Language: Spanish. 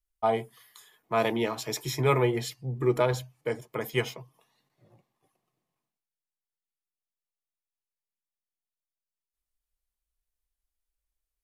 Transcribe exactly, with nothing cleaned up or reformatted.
Ay, madre mía, o sea, es que es enorme y es brutal, es pe- precioso.